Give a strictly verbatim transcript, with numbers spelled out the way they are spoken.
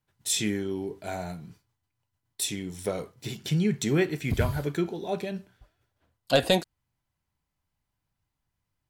to um, to vote. Can you do it if you don't have a Google login? I think